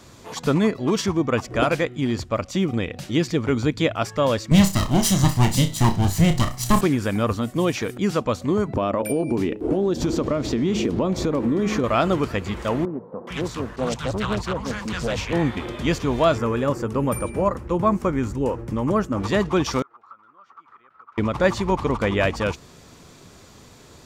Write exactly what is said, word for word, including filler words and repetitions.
Штаны лучше выбрать карго или спортивные. Если в рюкзаке осталось место, лучше захватить теплый свитер, чтобы не замерзнуть ночью, и запасную пару обуви. Полностью собрав все вещи, вам все равно еще рано выходить на улицу. Если у вас завалялся дома топор, то вам повезло, но можно взять большой кухонный нож и крепко примотать его к рукояти.